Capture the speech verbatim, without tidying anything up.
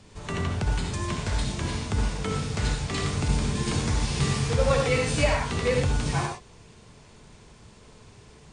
这个边下边长。